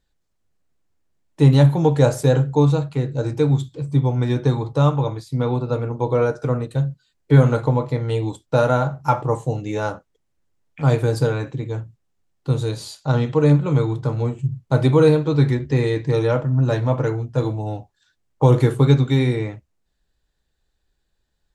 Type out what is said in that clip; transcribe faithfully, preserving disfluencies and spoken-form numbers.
Tenías como que hacer cosas que a ti te gustan, tipo medio te gustaban, porque a mí sí me gusta también un poco la electrónica, pero no es como que me gustara a profundidad, a diferencia de la eléctrica. Entonces, a mí, por ejemplo, me gusta mucho. A ti, por ejemplo, te, que- te, te haría la prim- la misma pregunta como, ¿por qué fue que tú que